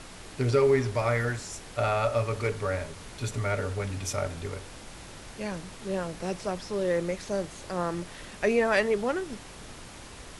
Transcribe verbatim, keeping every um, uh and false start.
There's always buyers uh, of a good brand. Just a matter of when you decide to do it. Yeah, yeah, that's absolutely it makes sense. Um, uh, you know, and one of